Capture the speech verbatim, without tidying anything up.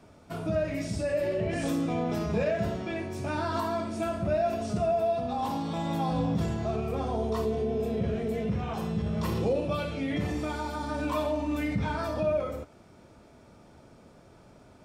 Faces, there have been times I felt so all alone. Oh, but in my lonely hour